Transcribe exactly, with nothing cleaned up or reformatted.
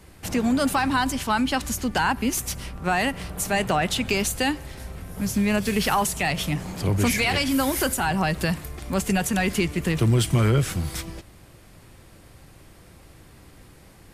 Die Runde. Und vor allem, Hans, ich freue mich auch, dass du da bist, weil zwei deutsche Gäste müssen wir natürlich ausgleichen. Sonst wäre ich in der Unterzahl heute, was die Nationalität betrifft. Du musst mir helfen.